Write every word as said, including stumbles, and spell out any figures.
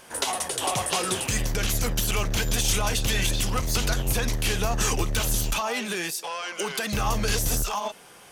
Hallo X Y, bitte schleich dich. Du Raps sind Akzentkiller und das ist peinlich. Und dein Name ist es auch.